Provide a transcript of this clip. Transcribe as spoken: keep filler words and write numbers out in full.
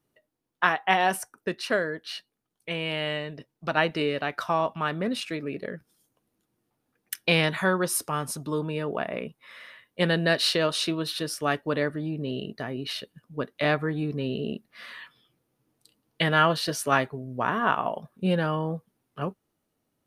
I asked the church and but I did. I called my ministry leader and her response blew me away. In a nutshell, she was just like, whatever you need, Daisha, whatever you need. And I was just like, wow, you know, oh,